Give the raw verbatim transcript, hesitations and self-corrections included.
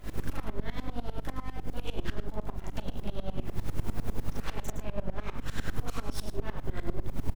ก่อนหน้านี้ก็ไม่เห็นทำตัวปกติดีอาจจะเป็นแบบว่าเขาคิดแบบนั้น